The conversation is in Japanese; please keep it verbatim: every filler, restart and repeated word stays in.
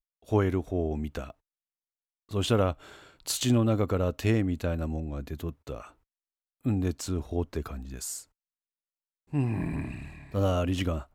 吠える方を見た。そしたら土の中から手みたいなもんが出とった。んで通報って感じです。うーん。ただ理事官、